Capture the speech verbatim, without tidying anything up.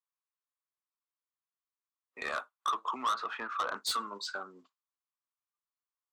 Ja, Kurkuma ist auf jeden Fall entzündungshemmend.